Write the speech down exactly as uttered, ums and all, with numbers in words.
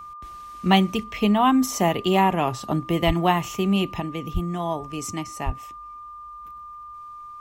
Mae'n dipyn o amser i aros ond bydd e'n well i mi pan fydd hi nôl fis nesaf.